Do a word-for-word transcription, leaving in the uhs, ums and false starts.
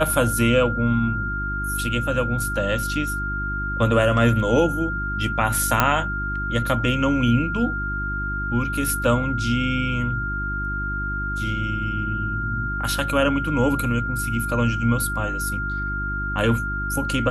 a fazer algum. Cheguei a fazer alguns testes quando eu era mais novo, de passar, e acabei não indo por questão de. de achar que eu era muito novo, que eu não ia conseguir ficar longe dos meus pais, assim. Aí eu foquei